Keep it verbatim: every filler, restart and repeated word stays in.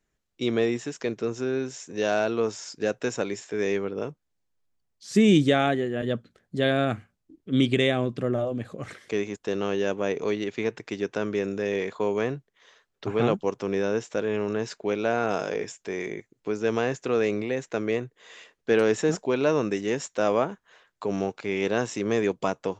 Y me dices que entonces ya los, ya te saliste de ahí, ¿verdad? Sí, ya, ya, ya, ya, ya migré a otro lado mejor. Que dijiste, no, ya va. Oye, fíjate que yo también de joven tuve la Ajá. oportunidad de estar en una escuela, este, pues de maestro de inglés también, pero esa Ah, escuela donde ya estaba, como que era así medio pato.